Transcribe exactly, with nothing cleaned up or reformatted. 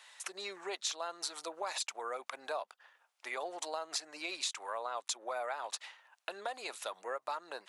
The new rich lands of the West were opened up, the old lands in the East were allowed to wear out, and many of them were abandoned.